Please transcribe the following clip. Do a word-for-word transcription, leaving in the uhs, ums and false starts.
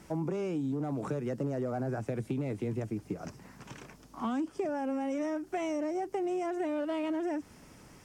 hombre y una mujer. Ya tenía yo ganas de hacer cine de ciencia ficción. ¡Ay, qué barbaridad, Pedro! Ya tenías de verdad ganas de hacer